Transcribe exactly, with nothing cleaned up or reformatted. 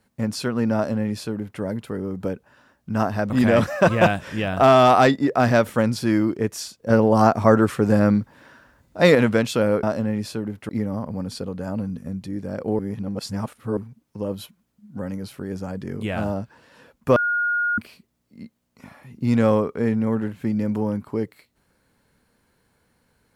and certainly not in any sort of derogatory way, but not having, okay. you know, yeah, yeah. Uh, I I have friends who it's a lot harder for them. I, and eventually, uh, not in any sort of, you know, I want to settle down and, and do that. Or, you know, now her loves running as free as I do. Yeah. Uh, but, you know, in order to be nimble and quick,